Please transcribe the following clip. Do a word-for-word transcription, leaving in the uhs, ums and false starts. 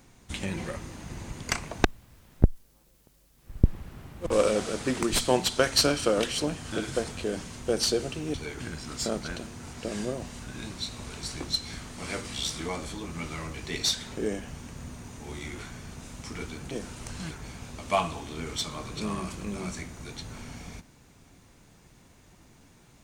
Canberra. Well, a, a big response back so far, actually. Yeah. Back uh, about seventy. Yeah, that's so done, done well. Yeah, it's all these things. What happens is you either fill it when they're on your desk, yeah, or you put it in yeah. a bundle to do at some other time. Mm, and mm. I think that